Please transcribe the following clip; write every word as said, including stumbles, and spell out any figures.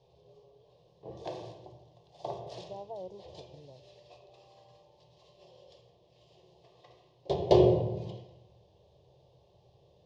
Давай руки, блядь.